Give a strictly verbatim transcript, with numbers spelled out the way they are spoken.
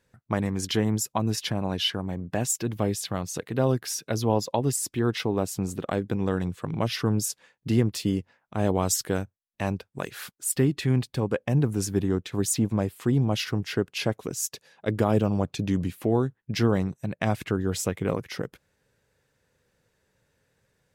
My name is James. On this channel, I share my best advice around psychedelics, as well as all the spiritual lessons that I've been learning from mushrooms, D M T, ayahuasca, and life. Stay tuned till the end of this video to receive my free mushroom trip checklist, a guide on what to do before, during, and after your psychedelic trip.